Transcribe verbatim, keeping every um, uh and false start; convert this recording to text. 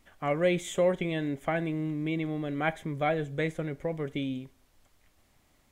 Array sorting and finding minimum and maximum values based on a property.